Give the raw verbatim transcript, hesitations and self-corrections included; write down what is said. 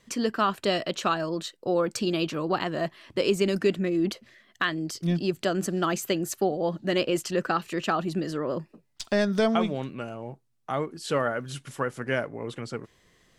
to look after a child or a teenager or whatever that is in a good mood and yeah. you've done some nice things for than it is to look after a child who's miserable. And then we... I want now. I sorry, just before I forget what I was going to say.